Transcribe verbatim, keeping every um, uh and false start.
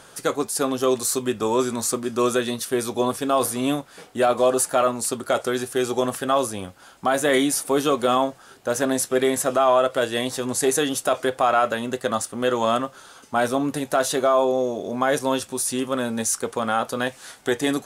O que aconteceu no jogo do sub doze, no sub doze a gente fez o gol no finalzinho e agora os caras no sub quatorze fez o gol no finalzinho. Mas é isso, foi jogão, tá sendo uma experiência da hora pra gente. Eu não sei se a gente tá preparado ainda, que é nosso primeiro ano, mas vamos tentar chegar o, o mais longe possível, né, nesse campeonato, né? Pretendo